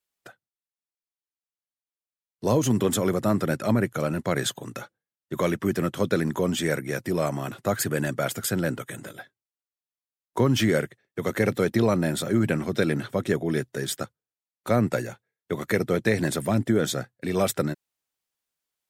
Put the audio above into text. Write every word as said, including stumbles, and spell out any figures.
Lausuntonsa olivat antaneet amerikkalainen pariskunta, joka oli pyytänyt hotellin conciergeä tilaamaan taksiveneen päästäkseen lentokentälle. Concierge, joka kertoi tilanneensa yhden hotellin vakiokuljettajista, kantaja, joka kertoi tehneensä vain työnsä eli lastaneen